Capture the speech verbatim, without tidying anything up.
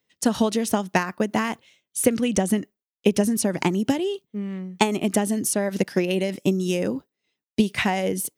to hold yourself back with that simply doesn't, it doesn't serve anybody mm. and it doesn't serve the creative in you, because